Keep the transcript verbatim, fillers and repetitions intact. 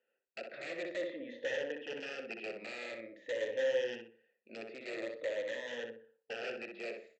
a conversation you started with your mom? Did your mom say, hey, you know, T J, what's going on? Or is it just